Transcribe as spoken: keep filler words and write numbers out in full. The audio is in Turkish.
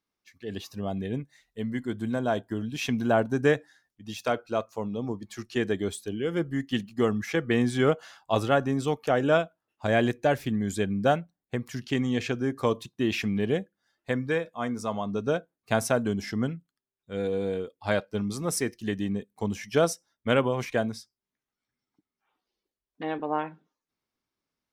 Çünkü eleştirmenlerin en büyük ödülüne layık görüldü. Şimdilerde de bir dijital platformda bu bir Türkiye'de gösteriliyor ve büyük ilgi görmüşe benziyor. Azra Deniz Okyay'la Hayaletler filmi üzerinden hem Türkiye'nin yaşadığı kaotik değişimleri hem de aynı zamanda da kentsel dönüşümün e, hayatlarımızı nasıl etkilediğini konuşacağız. Merhaba, hoş geldiniz. Merhabalar.